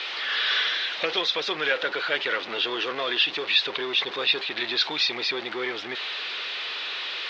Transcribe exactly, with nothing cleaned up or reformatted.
О том, способна ли атака хакеров на живой журнал лишить общества привычной площадки для дискуссий, мы сегодня говорим с Дмитрием.